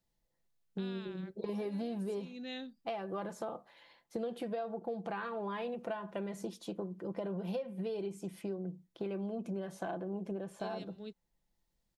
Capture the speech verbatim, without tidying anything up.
Ah, e agora é reviver. assim, né? É, agora só. Se não tiver, eu vou comprar online pra, pra me assistir, que eu, eu quero rever esse filme, que ele é muito engraçado, é muito Ele é engraçado. muito.